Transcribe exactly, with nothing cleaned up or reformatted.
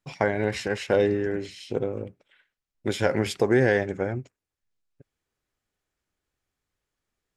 صح يعني مش مش هي مش مش مش طبيعي يعني فاهم.